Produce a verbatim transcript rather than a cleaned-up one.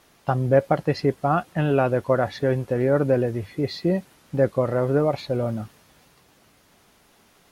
També participà en la decoració interior de l'edifici de Correus de Barcelona.